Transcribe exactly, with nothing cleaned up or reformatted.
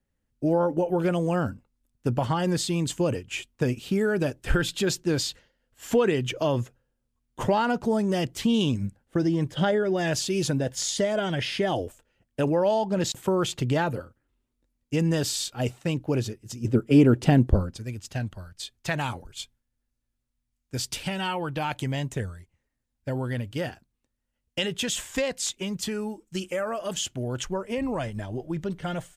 or what we're going to learn, the behind-the-scenes footage, to hear that there's just this footage of chronicling that team for the entire last season that sat on a shelf, and we're all going to sit first together in this, I think, what is it? It's either eight or ten parts. I think it's ten parts, ten hours. This ten-hour documentary that we're going to get. And it just fits into the era of sports we're in right now, what we've been kind of